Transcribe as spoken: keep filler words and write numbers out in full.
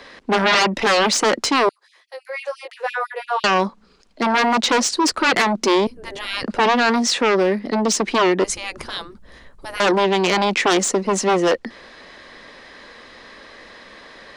The red pair sat too, and greedily devoured it all. And when the chest was quite empty, the giant put it on his shoulder and disappeared as he had come, without leaving any trace of his visit.